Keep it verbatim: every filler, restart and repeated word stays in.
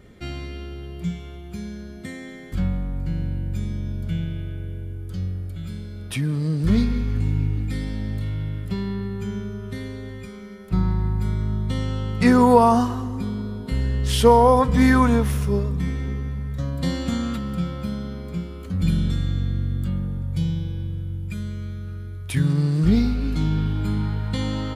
To me, you are so beautiful. To me,